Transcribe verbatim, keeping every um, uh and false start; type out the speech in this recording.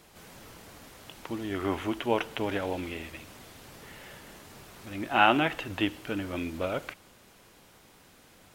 Voel hoe je gevoed wordt door jouw omgeving. Breng aandacht diep in uw buik.